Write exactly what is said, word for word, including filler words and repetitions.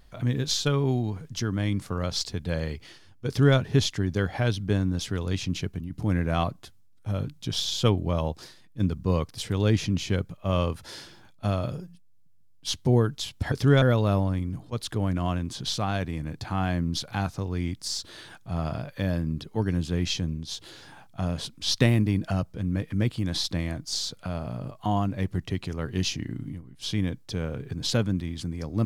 I mean, it's so germane for us today, but throughout history, there has been this relationship, and you pointed out uh, just so well in the book, this relationship of uh, sports paralleling what's going on in society, and at times athletes uh, and organizations uh, standing up and ma- making a stance uh, on a particular issue. You know, we've seen it uh, in the seventies in the Olympics.